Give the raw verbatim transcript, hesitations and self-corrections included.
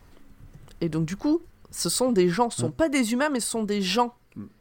Et donc du coup, ce sont des gens, ce sont mmh. pas des humains, mais ce sont des gens. Mmh.